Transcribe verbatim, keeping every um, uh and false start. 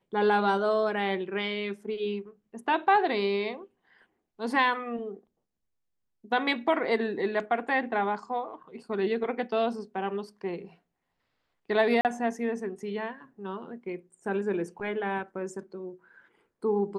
la lavadora, el refri. Está padre, ¿eh? O sea, mm, también por el, el- la parte del trabajo, híjole, yo creo que todos esperamos que, que la vida sea así de sencilla, ¿no? De que sales de la escuela, puedes ser tu, tu